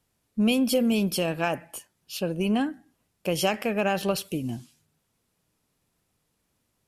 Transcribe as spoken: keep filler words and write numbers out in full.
Menja, menja, gat, sardina, que ja cagaràs l'espina.